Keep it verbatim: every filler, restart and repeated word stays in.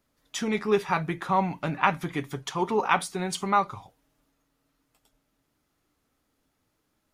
Tunnicliffe had become an advocate for total abstinence from alcohol.